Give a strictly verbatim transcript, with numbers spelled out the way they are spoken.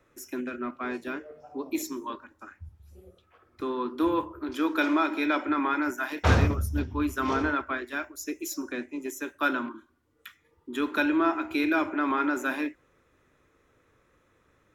इसके अंदर ना पाया जाए वो इस्म हुआ करता है। तो दो जो कलमा अकेला अपना माना जाहिर करे और उसमें कोई ज़माना ना पाया जाए उसे इस्म कहते हैं। जैसे कलम, जो कलमा अकेला अपना माना जाहिर